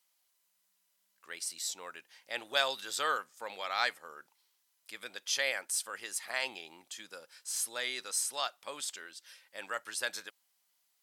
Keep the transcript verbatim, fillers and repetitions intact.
Gracie snorted. And well-deserved from what I've heard. Given the chance for his hanging to the Slay the Slut posters and Representative